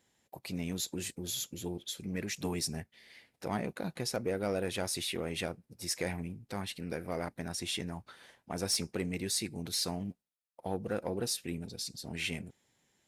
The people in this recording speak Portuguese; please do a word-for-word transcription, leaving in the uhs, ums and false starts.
que nem os, os, os, os, os primeiros dois, né? Então aí eu quero saber, a galera já assistiu aí, já disse que é ruim, então acho que não deve valer a pena assistir não. Mas assim, o primeiro e o segundo são obra, obras-primas, assim, são gêmeos.